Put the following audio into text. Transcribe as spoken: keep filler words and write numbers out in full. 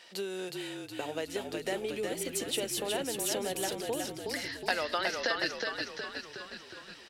de, de bah on va dire, de, d'améliorer cette situation-là, même si on a de l'arthrose? Alors, dans les stades...